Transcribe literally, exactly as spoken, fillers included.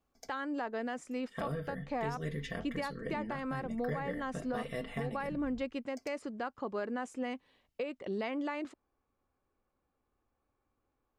ताण लागनासली, फक्त खेळप, कित्याक त्या टायमार मोबायल नासलो, मोबायल म्हणजे कितें तें सुद्दां खबर नासलें. एक लँडलायन